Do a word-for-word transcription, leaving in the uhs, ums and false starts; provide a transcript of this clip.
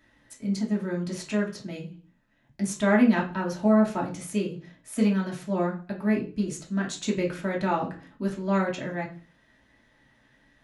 into the room disturbed me, and starting up, I was horrified to see, sitting on the floor, a great beast much too big for a dog, with large erect